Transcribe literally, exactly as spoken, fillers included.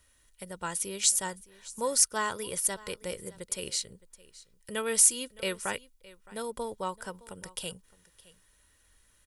And the Basir's son most gladly accepted the invitation, and received a right noble welcome from the king.